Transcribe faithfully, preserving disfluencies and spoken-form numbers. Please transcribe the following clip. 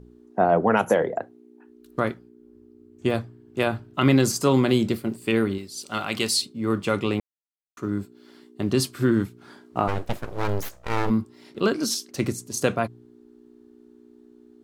uh, we're not there yet. Right. Yeah. Yeah. I mean, there's still many different theories. Uh, I guess you're juggling prove and disprove uh, different ones. Um, let's take a step back.